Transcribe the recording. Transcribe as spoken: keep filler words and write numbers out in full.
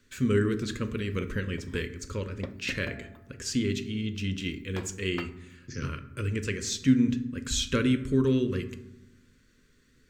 familiar with this company, but apparently it's big. It's called, I think, Chegg, like C H E G G, and it's a, uh, I think it's like a student like study portal, like